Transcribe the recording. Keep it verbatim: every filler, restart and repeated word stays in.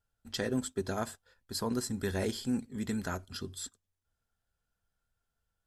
Entscheidungsbedarf, besonders in Bereichen wie dem Datenschutz.